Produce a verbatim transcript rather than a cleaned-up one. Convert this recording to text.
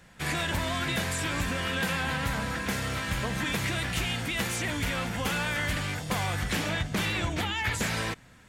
Could hold you to the letter, or we could keep you to your word.